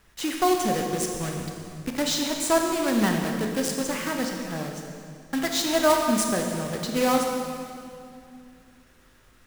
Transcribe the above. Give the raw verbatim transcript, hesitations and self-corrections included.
She faltered at this point, because she had suddenly remembered that this was a habit of hers, and that she had often spoken of it to the Os...